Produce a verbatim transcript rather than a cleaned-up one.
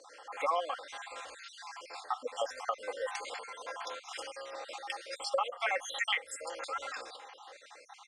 Gone. Stop at six.